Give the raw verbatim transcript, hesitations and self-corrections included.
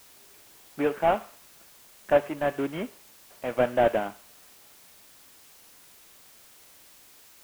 Milkha, Kasinadhuni, and Vandana.